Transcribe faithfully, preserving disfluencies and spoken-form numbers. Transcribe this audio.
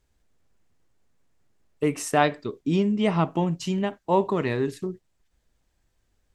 Exacto. India, Japón, China o Corea del Sur.